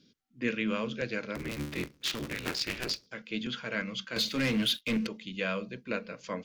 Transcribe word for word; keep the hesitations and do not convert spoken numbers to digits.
derribados gallardamente sobre las cejas aquellos jaranos castoreños entoquillados de plata, fanfarrones